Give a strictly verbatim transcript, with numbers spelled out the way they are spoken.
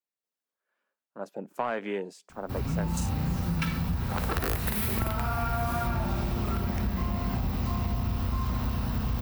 And I spent five years trying to make sense.